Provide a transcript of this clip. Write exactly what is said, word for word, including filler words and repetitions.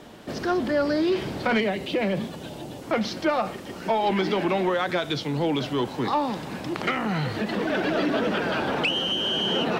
Let's go, Billy. Honey, I can't. I'm stuck. Oh, oh, Miss Noble, don't worry. I got this one. Hold this real quick. Oh.